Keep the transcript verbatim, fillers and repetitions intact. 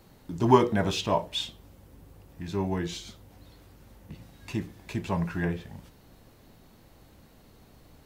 the work never stops. He's always keep, keeps on creating.